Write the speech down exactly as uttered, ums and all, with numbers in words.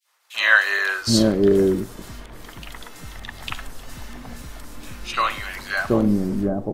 Here is... Here is... Showing you an example. Showing you an example.